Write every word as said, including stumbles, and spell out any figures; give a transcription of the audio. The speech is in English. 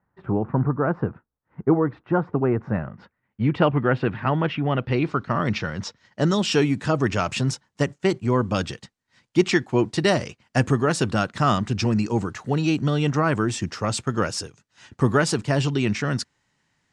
tool from Progressive. It works just the way it sounds. You tell Progressive how much you want to pay for car insurance, and they'll show you coverage options that fit your budget. Get your quote today at Progressive dot com to join the over twenty-eight million drivers who trust Progressive. Progressive Casualty Insurance.